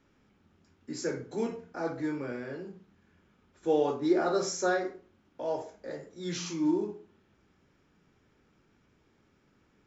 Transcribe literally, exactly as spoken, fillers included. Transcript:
is a good argument for the other side of an issue